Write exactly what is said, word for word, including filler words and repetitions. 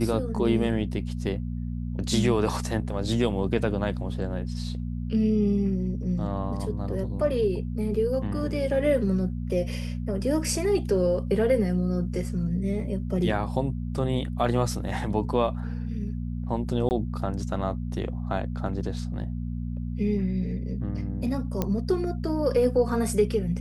学校夢見てきて、授業で補填って、まあ、授業も受けたくないかもしれないですし。うーん、うん。あちょあ、っなとるやほっどぱな。りね、留う学で得ん。られるものって、でも留学しないと得られないものですもんね、やっぱいり。や、本当にありますね。僕はうん。本当に多く感じたなっていう、はい、感じでしたね。うん。ううん。え、ん。なんか、もともと英語をお話しできるんです